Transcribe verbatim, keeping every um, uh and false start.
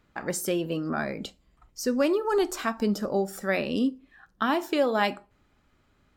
receiving mode. So when you want to tap into all three, I feel like